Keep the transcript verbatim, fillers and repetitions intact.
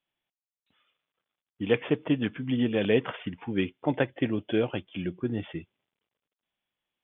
Il acceptait de publier la lettre s'il pouvait contacter l'auteur et qu'il le connaissait.